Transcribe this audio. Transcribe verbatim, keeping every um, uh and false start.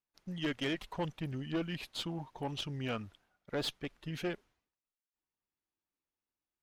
ihr Geld kontinuierlich zu konsumieren, resp.